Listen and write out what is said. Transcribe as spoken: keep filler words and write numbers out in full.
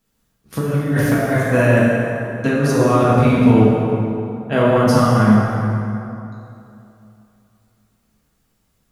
For the mere fact that there was a lot of people at one time.